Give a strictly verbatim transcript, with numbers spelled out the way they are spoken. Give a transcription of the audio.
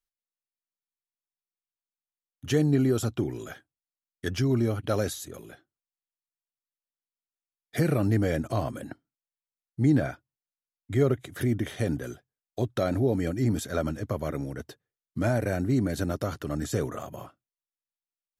Gennilio Satulle ja Giulio D'Alessiolle. Herran nimeen aamen. Minä, Georg Friedrich Händel, ottaen huomioon ihmiselämän epävarmuudet, määrään viimeisenä tahtonani seuraavaa.